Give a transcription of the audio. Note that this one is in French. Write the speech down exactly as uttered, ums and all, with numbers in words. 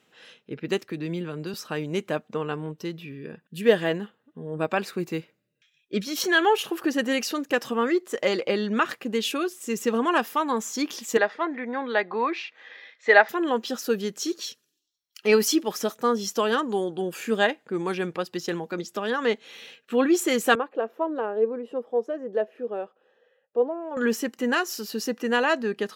Et peut-être que deux mille vingt-deux sera une étape dans la montée du, du R N. On va pas le souhaiter. Et puis finalement, je trouve que cette élection de quatre-vingt-huit, elle, elle marque des choses. C'est, c'est vraiment la fin d'un cycle, c'est la fin de l'union de la gauche, c'est la fin de l'Empire soviétique. Et aussi pour certains historiens, dont, dont Furet, que moi j'aime pas spécialement comme historien, mais pour lui, c'est, ça marque la fin de la Révolution française et de la fureur. Pendant le septennat, ce, ce septennat-là de